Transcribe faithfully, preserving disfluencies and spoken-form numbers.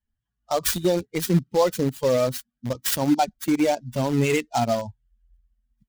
Oxygen is important for us, but some bacteria don't need it at all.